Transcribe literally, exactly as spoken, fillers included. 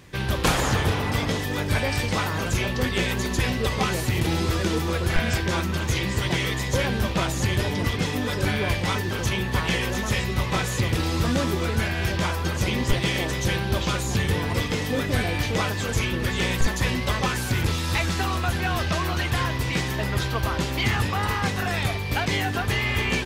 Adesso sparo, la gente non due proiettili, ora mi passa della gente usa l'uomo per diventare la moglie che mi ha dato la sinistra e mentre lei cerca sua senza passi. E insomma Piotto, uno dei tanti, è il nostro padre, mio padre, la mia famiglia.